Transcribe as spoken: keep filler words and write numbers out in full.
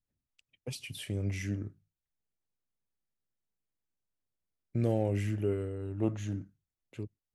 Je sais pas si tu te souviens de Jules. Non, Jules, euh, l'autre Jules. Tu vois.